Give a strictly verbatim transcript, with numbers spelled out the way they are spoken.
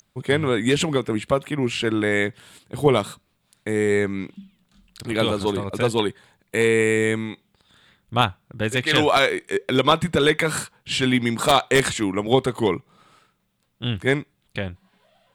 כן? ויש שם גם את המשפט כאילו של... איך הוא הולך? רגע, אל תעזור לי, אל תעזור לי. מה? באיזה הקשר? כאילו, למדתי את הלקח שלי ממך איכשהו, למרות הכל. כן? כן.